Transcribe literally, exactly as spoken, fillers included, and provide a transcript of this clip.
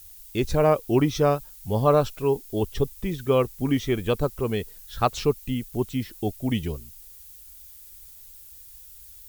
এছাড়া ওড়িশা, মহারাষ্ট্র ও ছত্তিশগড় পুলিশের যথাক্রমে সাতষট্টি, পঁচিশ ও কুড়ি জন